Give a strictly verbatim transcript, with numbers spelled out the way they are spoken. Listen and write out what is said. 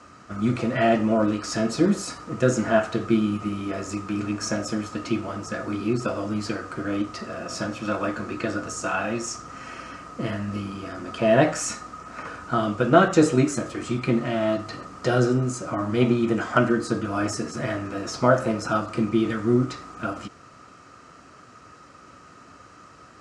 You can add more leak sensors. It doesn't have to be the uh, Zigbee leak sensors, the T ones that we use, although these are great uh, sensors. I like them because of the size and the uh, mechanics. Um, but not just leak sensors. You can add dozens or maybe even hundreds of devices, and the SmartThings Hub can be the root of